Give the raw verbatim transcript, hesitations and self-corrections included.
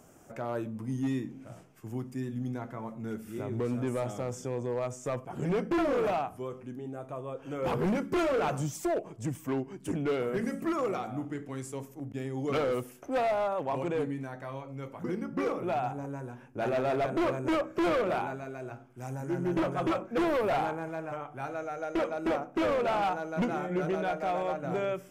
Caraïbes briller, faut voter Lumina quarante-neuf. La bonne dévastation sur WhatsApp. Par une plein là. Vote Lumina quarante-neuf. Par une plein là. Du son, du flow, du neuf. Une plein là. Nous payons sauf ou bien neuf. Vote Lumina quarante-neuf. Par une plein là. La la la. La la la la. Plein là. La la la la. La la la la. Lumina quarante-neuf. La la la la. La la la la. La la la la. Lumina quarante-neuf.